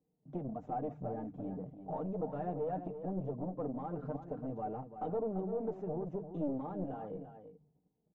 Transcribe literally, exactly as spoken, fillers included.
के मसारिफ बयान किए गए और ये बताया गया कि उन जगहों पर माल खर्च करने वाला अगर उन लोगों में से हो जो ईमान लाए